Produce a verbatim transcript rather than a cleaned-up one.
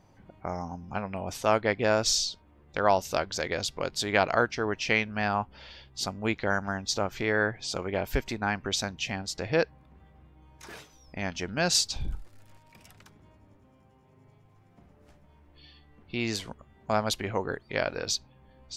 um, I don't know, a thug, I guess. They're all thugs, I guess. But so you got archer with chainmail, some weak armor and stuff here. So we got a fifty-nine percent chance to hit. And you missed. He's, well, that must be Hoggart. Yeah, it is.